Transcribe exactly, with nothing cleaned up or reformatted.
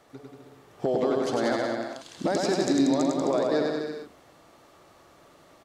Holder clamp. Nice heavy duty one, I like it.